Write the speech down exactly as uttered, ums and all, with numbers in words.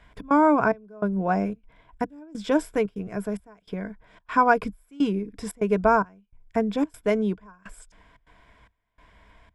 Tomorrow I am going away, and I was just thinking as I sat here how I could see you to say goodbye, and just then you passed.